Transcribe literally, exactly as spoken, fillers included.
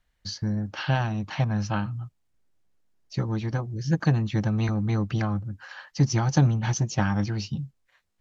是太太那啥了。就我觉得我是个人觉得没有没有必要的，就只要证明它是假的就行。